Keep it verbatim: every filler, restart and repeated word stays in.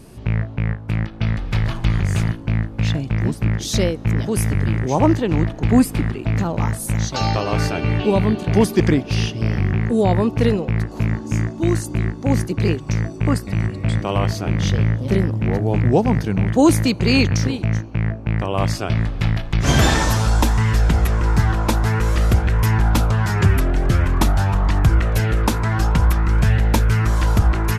Šetnja. Šetnja. Pusti priču. U ovom trenutku. Pusti priču. Talasanje. Talasanje. U ovom trenutku. Pusti priču. U ovom trenutku. Pusti. Pusti priču. Pusti priču. Talasanje. Šetnja. U ovom, u ovom trenutku. Pusti priču. Talasanje.